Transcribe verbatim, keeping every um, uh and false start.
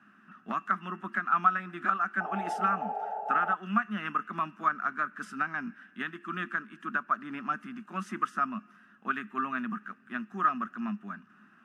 Wakaf merupakan amalan yang digalakkan oleh Islam terhadap umatnya yang berkemampuan agar kesenangan yang dikurniakan itu dapat dinikmati, dikongsi bersama oleh golongan yang, berke, yang kurang berkemampuan.